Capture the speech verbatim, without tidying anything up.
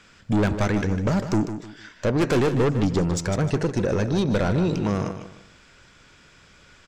dilempari dengan batu. Tapi kita lihat bahwa di zaman sekarang kita tidak lagi berani me